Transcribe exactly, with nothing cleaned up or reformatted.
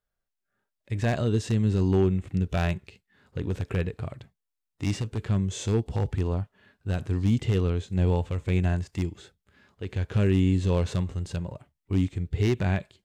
Exactly the same as a loan from the bank, like with a credit card. These have become so popular that the retailers now offer finance deals, like a Currys or something similar, where you can pay back